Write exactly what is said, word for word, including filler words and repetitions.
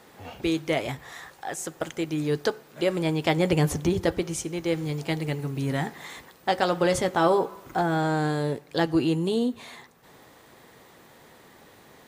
beda ya. Seperti di YouTube dia menyanyikannya dengan sedih, tapi di sini dia menyanyikan dengan gembira. Uh, kalau boleh saya tahu uh, lagu ini